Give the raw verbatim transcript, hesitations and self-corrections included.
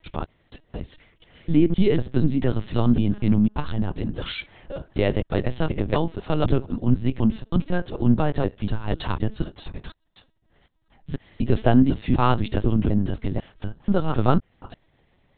Leben hier ist besondere Flondin in Aachener Windisch, der der bei dieser Gewölfe verlauteten Musik und unzerte Unweitheit wieder Alltage zurückvertritt. Sie gestanden für sich das Unwende Gelände, andere Verwandte.